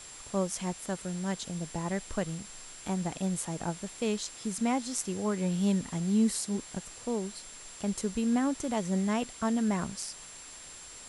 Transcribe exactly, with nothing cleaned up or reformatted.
Clothes had suffered much in the batter pudding and the inside of the fish. His Majesty ordered him a new suit of clothes and to be mounted as a knight on a mouse.